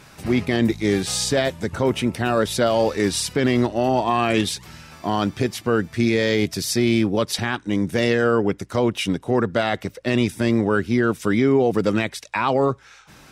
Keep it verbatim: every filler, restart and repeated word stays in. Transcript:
Weekend is set. The coaching carousel is spinning. All eyes on Pittsburgh, P A to see what's happening there with the coach and the quarterback. If anything, we're here for you over the next hour.